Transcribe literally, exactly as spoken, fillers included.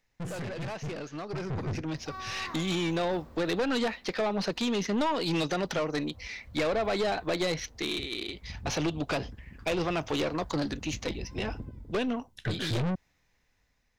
Gracias, ¿no? Gracias por decirme eso. Y no puede, bueno, ya, ya acabamos aquí, me dicen, no, y nos dan otra orden, y, y ahora vaya, vaya este a salud bucal, ahí los van a apoyar, ¿no? Con el dentista, y yo decía, ah, bueno, y, y ya.